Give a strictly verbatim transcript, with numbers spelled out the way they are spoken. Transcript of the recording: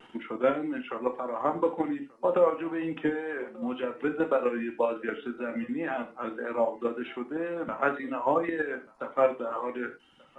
شدن انشاءالله فراهم بکنیم. با توجه به اینکه مجوز برای بازگشت زمینی هم از عراق داده شده، هزینه‌های سفر در حال